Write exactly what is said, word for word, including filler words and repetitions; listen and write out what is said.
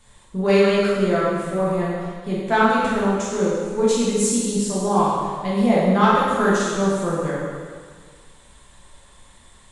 The way lay clear before him. He had found eternal truth, which he had been seeking so long, and he had not the courage to go further.